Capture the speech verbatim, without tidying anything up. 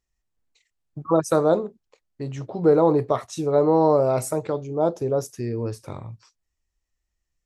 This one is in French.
dans la savane. Et du coup, ben là, on est parti vraiment euh, à cinq heures du mat. Et là, c'était ouais, c'était un-